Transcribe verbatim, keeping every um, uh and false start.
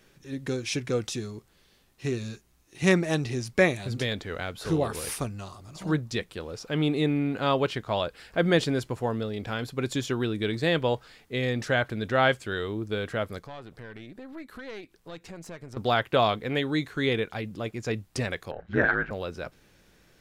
it go, should go to his him and his band. His band too, absolutely. Who are phenomenal. It's ridiculous. I mean, in uh, what you call it? I've mentioned this before a million times, but it's just a really good example. In Trapped in the Drive-Thru, the Trapped in the Closet parody, they recreate like ten seconds of Black Dog, and they recreate it. I like it's identical to yeah. the original Led Zeppelin.